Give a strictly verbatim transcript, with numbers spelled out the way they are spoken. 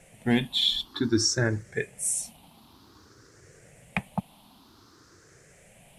Bridge to the sand pits.